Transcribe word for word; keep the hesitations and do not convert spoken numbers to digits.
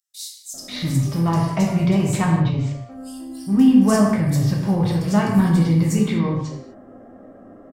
To life's everyday challenges, we welcome the support of like-minded individuals